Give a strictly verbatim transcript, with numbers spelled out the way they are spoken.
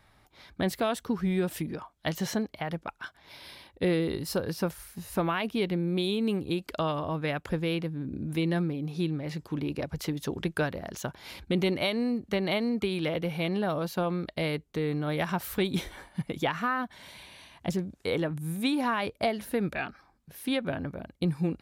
Man skal også kunne hyre fyre. Altså sådan er det bare. Øh, så, så for mig giver det mening ikke at, at være private venner med en hel masse kollegaer på T V to. Det gør det altså. Men den anden, den anden del af det handler også om, at øh, når jeg har fri, jeg har, altså, eller vi har i alt fem børn, fire børnebørn, en hund.